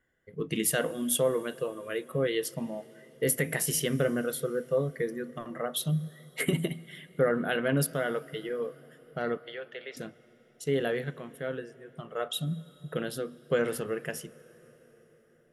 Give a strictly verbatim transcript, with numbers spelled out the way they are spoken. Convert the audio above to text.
utilizar un solo método numérico y es como, este casi siempre me resuelve todo, que es Newton-Raphson, pero al, al menos para lo que yo, para lo que yo utilizo. Sí, la vieja confiable es Newton-Raphson y con eso puedes resolver casi